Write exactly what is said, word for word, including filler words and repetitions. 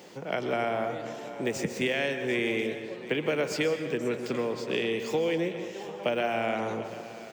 a las necesidades de preparación de nuestros eh, jóvenes para